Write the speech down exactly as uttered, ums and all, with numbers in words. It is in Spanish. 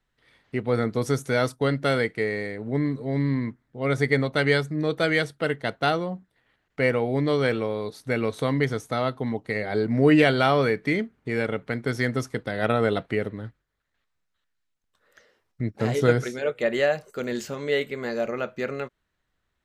Y pues entonces te das cuenta de que un, un, ahora sí que no te habías, no te habías percatado, pero uno de los, de los zombies estaba como que al, muy al lado de ti y de repente sientes que te agarra de la pierna. Ay, lo Entonces, primero que haría con el zombie ahí que me agarró la pierna